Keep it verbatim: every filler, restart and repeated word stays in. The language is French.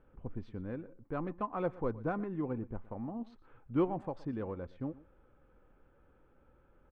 professionnel permettant à la fois d'améliorer les performances, de renforcer les relations